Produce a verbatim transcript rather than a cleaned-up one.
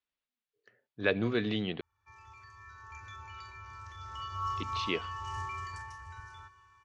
La nouvelle ligne de et tir.